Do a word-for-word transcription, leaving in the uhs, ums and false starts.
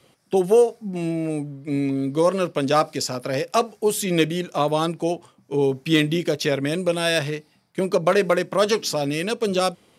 तो वो गवर्नर पंजाब के साथ रहे। अब उसी नबील आवान को पी एन डी का चेयरमैन बनाया है, क्योंकि बड़े बड़े प्रोजेक्ट्स आने हैं ना पंजाब।